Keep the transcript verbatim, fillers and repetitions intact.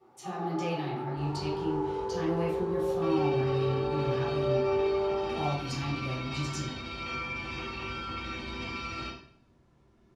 Time in a day night? Are you taking time away from your phone? Are you, you know, having all the time together just to